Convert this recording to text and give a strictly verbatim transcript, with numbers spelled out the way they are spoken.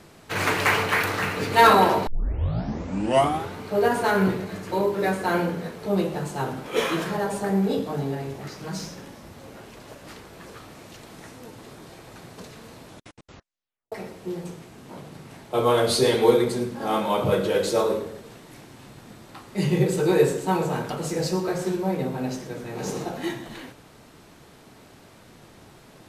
なお、戸田さん、大倉さん、富田さん、井原さんにお願いいたします。Hi, my name's Sam Worthington. Um, I play Jake Sully. すごいです。サムさん、私が紹介する前にお話してくださいました。